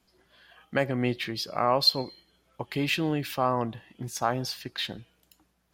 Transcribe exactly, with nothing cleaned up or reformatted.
Megametres are also occasionally found in science fiction.